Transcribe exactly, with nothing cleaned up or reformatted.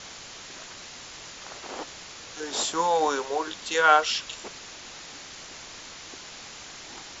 веселые мультяшки.